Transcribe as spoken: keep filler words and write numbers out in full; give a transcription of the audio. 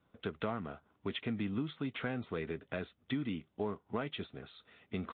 of dharma, which can be loosely translated as duty or righteousness, includes